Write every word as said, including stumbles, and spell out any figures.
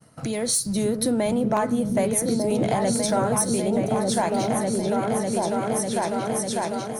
appears due to many body effects between electrons being attraction.